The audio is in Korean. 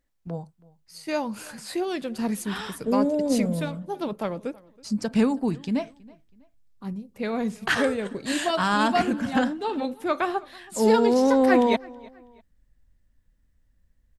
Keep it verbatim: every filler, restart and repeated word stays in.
뭐 수영 수영을 좀 잘했으면 좋겠어. 나 지금 수영 오, 하나도 못하거든. 진짜 배우고 있긴 해? 아니 대화에서 배우려고 이번 아, 이번 그렇구나. 연도 목표가 수영을 시작하기야. 오,